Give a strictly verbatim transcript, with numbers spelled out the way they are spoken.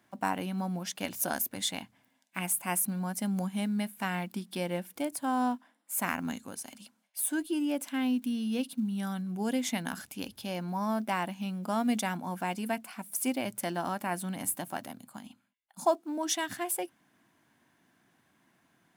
برای ما مشکل ساز بشه. از تصمیمات مهم فردی گرفته تا سرمایه گذاری. سوگیری تاییدی یک میانبر شناختیه که ما در هنگام جمع‌آوری و تفسیر اطلاعات از اون استفاده میکنیم. خب مشخصه